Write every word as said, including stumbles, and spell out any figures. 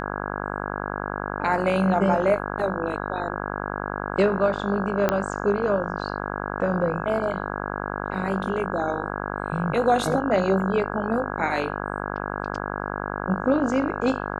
Além da Tem- Malévola, é claro. Eu gosto muito de Velozes e Furiosos também. É, ai, que legal. Eu gosto também, eu via com meu pai. Inclusive, e